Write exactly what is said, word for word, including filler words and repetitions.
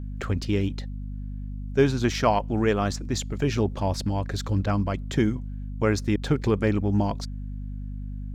twenty-eight. Those as are sharp will realise that this provisional pass mark has gone down by two, whereas the total available marks